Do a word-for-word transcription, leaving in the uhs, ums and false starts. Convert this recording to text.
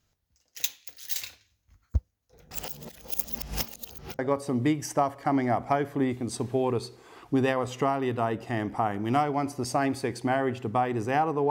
I've got some big stuff coming up. Hopefully you can support us with our Australia Day campaign. We know once the same-sex marriage debate is out of the way,